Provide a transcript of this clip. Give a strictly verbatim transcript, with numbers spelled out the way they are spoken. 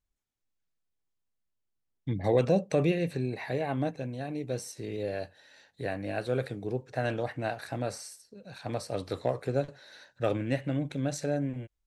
هو ده الطبيعي في الحياة عامة يعني، بس آه، يعني عايز اقول لك الجروب بتاعنا اللي هو احنا خمس خمس اصدقاء كده، رغم ان احنا ممكن مثلا